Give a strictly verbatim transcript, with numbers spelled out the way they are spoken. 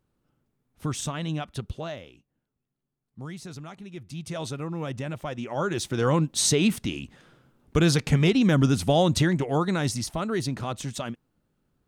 for signing up to play. Marie says, I'm not going to give details. I don't want to identify the artist for their own safety. But as a committee member that's volunteering to organize these fundraising concerts, I'm